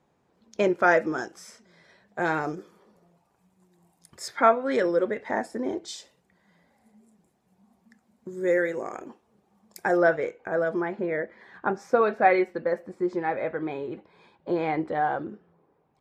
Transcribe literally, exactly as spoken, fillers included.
in five months. Um, it's probably a little bit past an inch. Very long. I love it. I love my hair. I'm so excited. It's the best decision I've ever made. And um,